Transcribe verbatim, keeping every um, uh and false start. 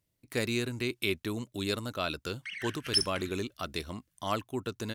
കരിയറിന്റെ ഏറ്റവും ഉയർന്ന കാലത്ത് പൊതുപരിപാടികളിൽ അദ്ദേഹം ആൾക്കൂട്ടത്തിന്